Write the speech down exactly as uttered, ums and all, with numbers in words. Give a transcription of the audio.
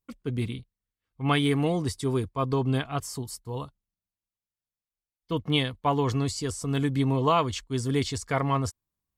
Черт побери. В моей молодости, увы, подобное отсутствовало. Тут мне положено усесться на любимую лавочку, извлечь из кармана